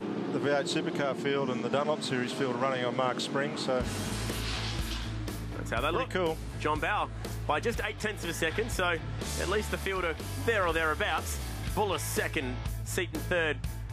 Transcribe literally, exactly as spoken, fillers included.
The V eight Supercar field and the Dunlop Series field running on Mark Spring, so that's how they look. Cool. John Bowe by just eight tenths of a second, so at least the field are there or thereabouts. Bullis second, Seaton third.